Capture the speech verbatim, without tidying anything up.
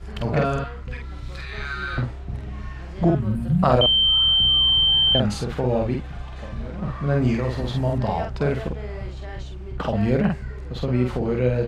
Ok. God er grenser for hva vi kan gjøre. Den gir oss også mandater for hva vi kan gjøre. Så vi får